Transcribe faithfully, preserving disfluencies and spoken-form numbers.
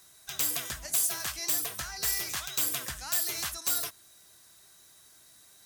الساكن ببالي غالي تظل